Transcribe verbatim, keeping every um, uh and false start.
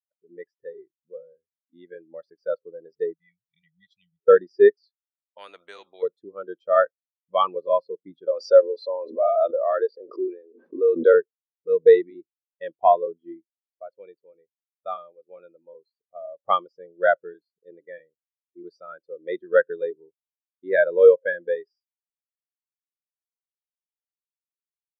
the mixtape was even more successful than his debut, and it reached number thirty-six on the Billboard two hundred chart. Von was also featured on several songs by other artists, including Lil Durk, Lil Baby, and Paulo G. By twenty twenty, Von was one of the most uh, promising rappers in the game. He was signed to a major record label. He had a loyal fan base.